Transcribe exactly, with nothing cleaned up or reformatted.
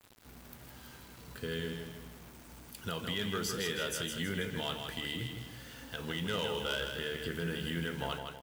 Okay. Now b inverse A, that's a unit mod P, and we know that uh, given a unit mod